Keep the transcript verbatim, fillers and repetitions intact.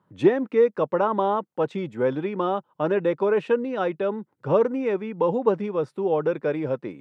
જેમ કે કપડામાં, પછી જ્વેલરીમાં અને ડેકોરેશનની આઇટમ, ઘરની એવી બહુ બધી વસ્તુ ઓર્ડર કરી હતી.